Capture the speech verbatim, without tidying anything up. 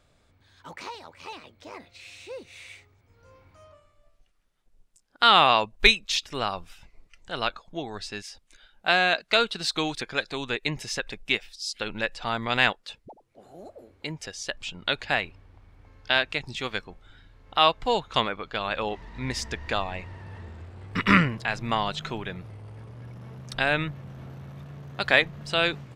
Okay, okay, I get it. Sheesh. Ah, oh, beached love. They're like walruses. Uh, go to the school to collect all the interceptor gifts. Don't let time run out. Ooh. Interception. Okay. Uh, get into your vehicle. Oh, poor comic book guy, or Mister Guy, as Marge called him. Um. Okay, so